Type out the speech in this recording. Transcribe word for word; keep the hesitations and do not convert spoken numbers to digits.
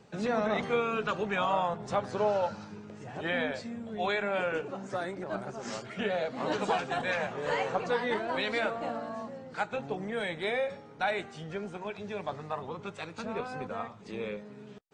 친구들 이끌다 보면 참수로 예 오해를 쌓인 게 많아서 예 방금도 말했는데 갑자기 왜냐면 같은 동료에게 나의 진정성을 인정을 받는다는 것보다 더 짜릿한 일이 없습니다. 예.